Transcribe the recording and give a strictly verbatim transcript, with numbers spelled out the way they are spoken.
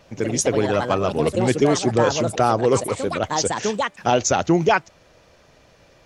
intervista quelli della pallavolo, mi mettevo sul, sul tavolo con le braccia alzate, un gatto